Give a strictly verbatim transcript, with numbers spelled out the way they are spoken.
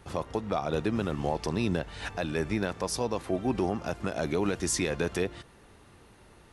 فقد بعد عدد من المواطنين الذين تصادف وجودهم أثناء جولة سيادته